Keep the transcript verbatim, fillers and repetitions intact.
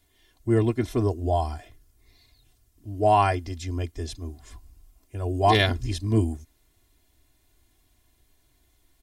We are looking for the why. Why did you make this move? You know, why yeah. these move?